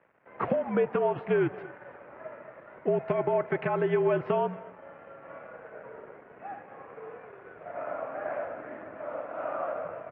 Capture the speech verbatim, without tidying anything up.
Kommit avslut. Otagbart för Kalle Joelsson.